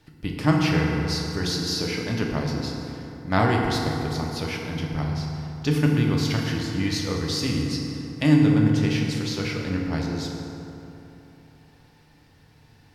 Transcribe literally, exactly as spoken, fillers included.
Become charities versus social enterprises. Maori perspectives on social enterprise, different legal structures used overseas, and the limitations for social enterprises